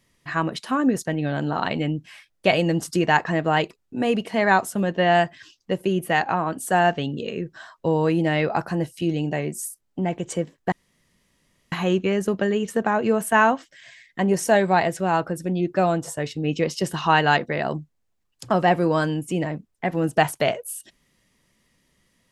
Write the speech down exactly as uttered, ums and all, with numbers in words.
how much time you're spending on online, and getting them to do that, kind of like maybe clear out some of the the feeds that aren't serving you, or, you know, are kind of fueling those negative behaviors or beliefs about yourself. And you're so right as well, because when you go onto social media, it's just a highlight reel of everyone's, you know, everyone's best bits.